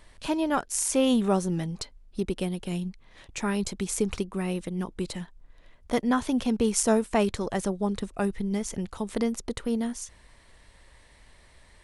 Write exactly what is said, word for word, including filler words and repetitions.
"Can you not see, Rosamond," he began again, trying to be simply grave and not bitter, "that nothing can be so fatal as a want of openness and confidence between us?"